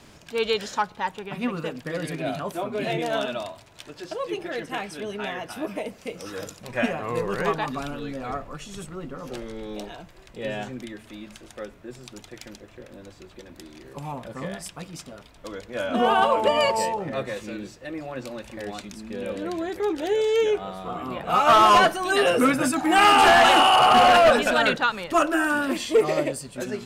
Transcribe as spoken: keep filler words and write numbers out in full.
J J just talked to Patrick and I can't believe that bears are getting health. Don't go to anyone at all. Let's just I don't do think her attacks really match what I think. Okay. Okay. Yeah, oh, they look right. a lot more violent really than they are, or she's just really durable. Ooh. Yeah. Yeah. This is going to be your feeds as far as this is the picture in picture, and then this is going to be your. Oh, okay. Spiky stuff. Okay. Yeah. No, bitch! Okay, okay so just, M E one is only if you want. Good. Get away from me! Yeah, um, yeah. Uh oh! Who's the superior? No! He's the one who taught me it. Butt mash! Oh, I just hit you.